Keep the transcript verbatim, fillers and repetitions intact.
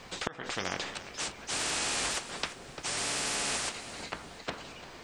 perfect for that.